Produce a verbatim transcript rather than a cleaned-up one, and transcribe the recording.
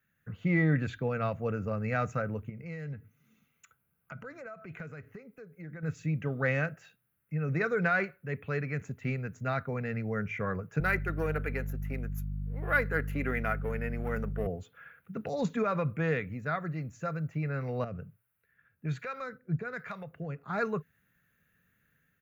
here, just going off what is on the outside looking in. I bring it up because I think that you're going to see Durant. You know, the other night they played against a team that's not going anywhere in Charlotte. Tonight they're going up against a team that's right there teetering, not going anywhere in the Bulls. But the Bulls do have a big. He's averaging seventeen and eleven. There's going to come a point. I look